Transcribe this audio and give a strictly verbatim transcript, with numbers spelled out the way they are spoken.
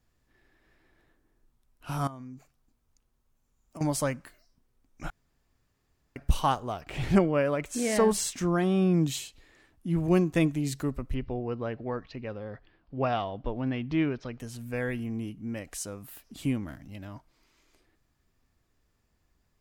um, almost like, like potluck in a way. Like, it's yeah. so strange. You wouldn't think these group of people would like work together well, but when they do, it's like this very unique mix of humor, you know?